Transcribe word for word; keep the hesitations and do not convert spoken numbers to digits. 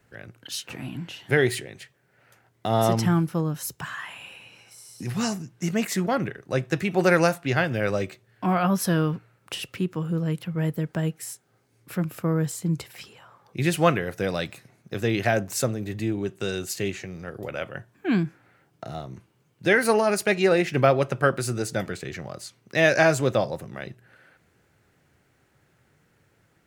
Strange. Very strange. Um, it's a town full of spies. Well, it makes you wonder. Like, the people that are left behind there, like... Or also just people who like to ride their bikes from forest into field. You just wonder if they're, like... If they had something to do with the station or whatever. Hmm. Um, there's a lot of speculation about what the purpose of this number station was. As with all of them, right?